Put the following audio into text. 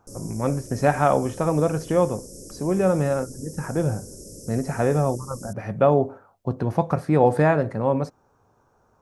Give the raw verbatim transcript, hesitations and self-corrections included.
مهندس مساحه او بيشتغل مدرس رياضه، بس بيقول لي انا مهنتي حاببها، مهنتي حاببها وانا بحبها، وكنت بفكر فيها. هو فعلا كان هو مثلا